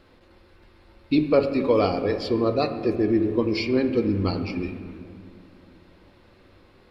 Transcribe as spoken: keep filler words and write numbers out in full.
In particolare sono adatte per il riconoscimento di immagini.